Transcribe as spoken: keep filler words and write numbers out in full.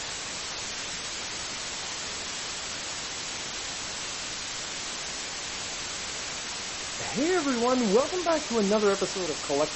Hey everyone, welcome back to another episode of Collect